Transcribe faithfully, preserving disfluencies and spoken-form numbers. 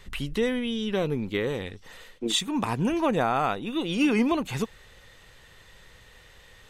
비대위라는 게 지금 맞는 거냐? 이거 이 의문은 계속